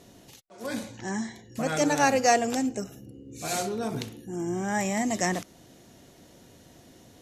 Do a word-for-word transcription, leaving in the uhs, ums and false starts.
Ah, ba't ka nakaregalong ganito? Paralo namin. Ah, yan, naghanap.